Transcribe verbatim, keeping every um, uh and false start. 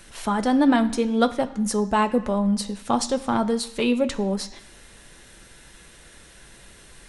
Far down the mountain, looked up and saw Bag o' Bones, her foster father's favourite horse,